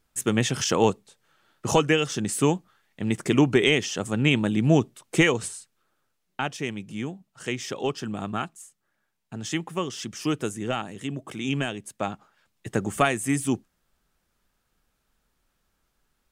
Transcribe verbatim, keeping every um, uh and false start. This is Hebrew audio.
במשך שעות. בכל דרך שניסו, הם נתקלו באש, אבנים, אלימות, כאוס. עד שהם הגיעו, אחרי שעות של מאמץ, אנשים כבר שיבשו את הזירה, הרימו קליעים מהרצפה, את הגופה הזיזו